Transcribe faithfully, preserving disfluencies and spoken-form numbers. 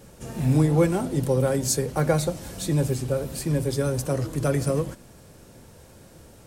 muy buena y podrá irse a casa sin necesidad, sin necesidad de estar hospitalizado.